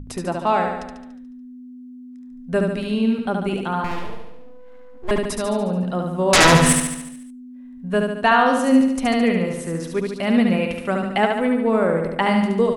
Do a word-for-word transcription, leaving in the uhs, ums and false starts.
to the heart, the beam of the eye, the tone of voice, the thousand tendernesses which emanate from every word and look